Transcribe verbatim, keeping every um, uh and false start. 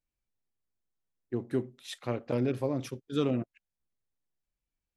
Yok yok, karakterleri falan çok güzel oynamış.